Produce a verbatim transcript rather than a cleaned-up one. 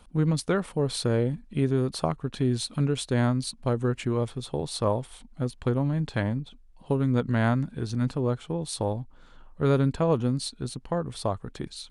We must therefore say either that Socrates understands by virtue of his whole self, as Plato maintained, holding that man is an intellectual soul, or that intelligence is a part of Socrates.